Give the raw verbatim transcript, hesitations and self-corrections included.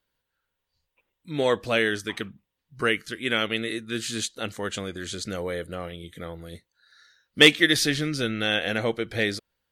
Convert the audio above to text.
more players that could break through. You know, I mean, it, there's just, unfortunately, there's just no way of knowing. You can only make your decisions and uh, and I hope it pays.